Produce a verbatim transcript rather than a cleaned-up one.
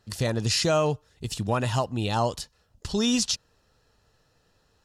a fan of the show, if you want to help me out, please